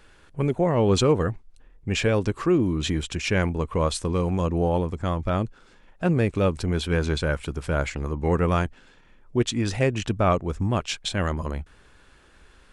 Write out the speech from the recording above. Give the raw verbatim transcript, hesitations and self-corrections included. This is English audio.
When the quarrel was over, Michel de Cruz used to shamble across the low mud wall of the compound and make love to Miss Vezzis after the fashion of the borderline, which is hedged about with much ceremony.